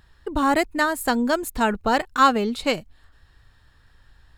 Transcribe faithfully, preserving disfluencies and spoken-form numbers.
ભારતના સંગમ સ્થળ પર આવેલ છે.